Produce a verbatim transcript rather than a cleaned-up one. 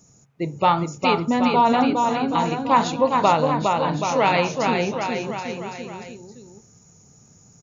the bank statement balance and the cash book balance and try to